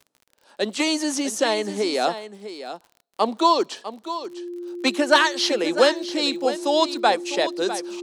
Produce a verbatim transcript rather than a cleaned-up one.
And Jesus is, and saying, Jesus here, is saying here, I'm good. I'm good. Because actually, because when, actually, people, when thought people thought about shepherds, about